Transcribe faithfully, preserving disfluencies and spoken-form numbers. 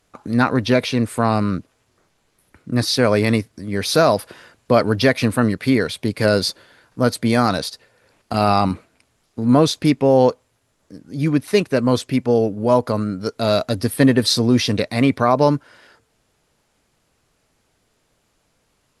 not rejection from necessarily any yourself, but rejection from your peers. Because let's be honest, um, most people, you would think that most people welcome the, uh, a definitive solution to any problem.